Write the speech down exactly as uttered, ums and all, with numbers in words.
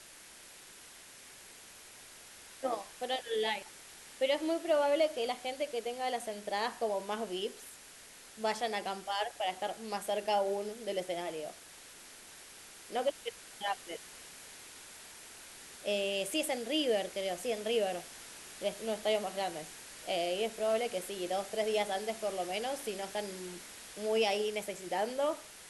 No, fueron online. Pero es muy probable que la gente que tenga las entradas como más V I Ps vayan a acampar para estar más cerca aún del escenario. No creo que te Eh, sí, es en River, creo, sí, en River. Es uno de los estadios más grandes. Eh, y es probable que sí, dos, tres días antes por lo menos, si no están muy ahí necesitando,